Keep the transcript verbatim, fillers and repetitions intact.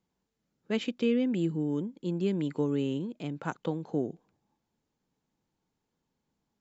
Vegetarian Bee Hoon Indian Mee Goreng and Pak Thong Ko